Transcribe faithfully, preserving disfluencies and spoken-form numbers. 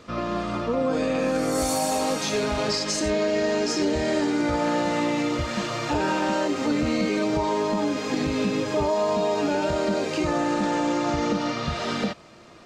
We're all just tears in rain, and we won't be born again.